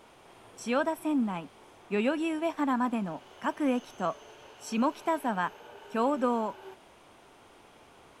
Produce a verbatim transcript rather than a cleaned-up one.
千代田線内代々木上原までの各駅と下北沢、経堂、